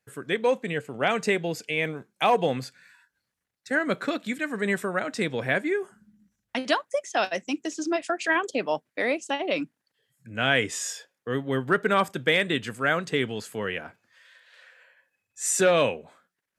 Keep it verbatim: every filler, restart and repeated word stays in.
for, they've both been here for roundtables and albums. Tara McCook, you've never been here for a roundtable, have you? I don't think so. I think this is my first roundtable. Very exciting. Nice. We're, we're ripping off the bandage of roundtables for you. So,